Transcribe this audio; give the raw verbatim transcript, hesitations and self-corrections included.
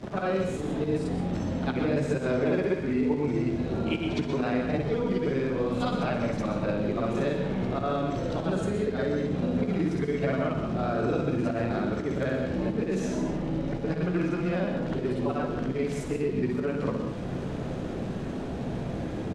is, I guess, uh, relatively only eight to nine, and it will be available sometime next month, uh, you know, said. Um, honestly, I think it's a great camera. Uh, I love the design. I look at that. This mechanism here is what makes it different from